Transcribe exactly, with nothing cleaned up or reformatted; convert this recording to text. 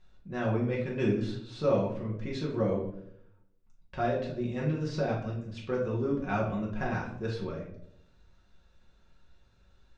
Now we make a noose, so, from a piece of rope, tie it to the end of the sapling and spread the loop out on the path this way.